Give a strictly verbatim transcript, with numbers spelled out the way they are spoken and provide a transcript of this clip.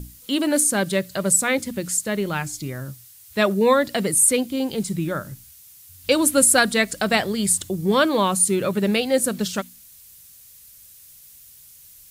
even the subject of a scientific study last year that warned of its sinking into the earth. It was the subject of at least one lawsuit over the maintenance of the structure.